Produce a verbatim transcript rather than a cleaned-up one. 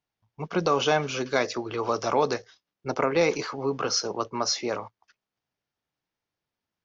Мы продолжаем сжигать углеводороды, направляя их выбросы в атмосферу.